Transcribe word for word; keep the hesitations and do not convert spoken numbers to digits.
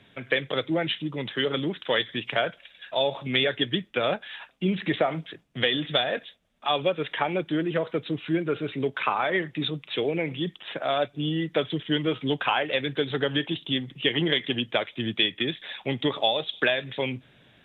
Temperaturanstieg und höhere Luftfeuchtigkeit auch mehr Gewitter, insgesamt weltweit. Aber das kann natürlich auch dazu führen, dass es lokal Disruptionen gibt, die dazu führen, dass lokal eventuell sogar wirklich geringere Gewitteraktivität ist. Und durch Ausbleiben von